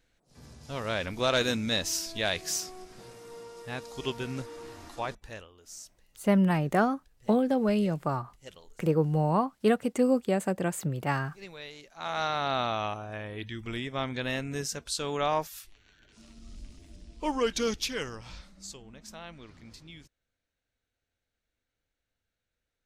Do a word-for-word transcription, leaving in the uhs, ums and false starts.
Alright, I'm glad I didn't miss. Yikes. That could have been quite perilous. Sam Ryder, All the Way Over. 그리고 More, 이렇게 두 곡 이어서 들었습니다. Anyway, I do believe I'm gonna end this episode off. Alright, uh, chair. So next time we'll continue.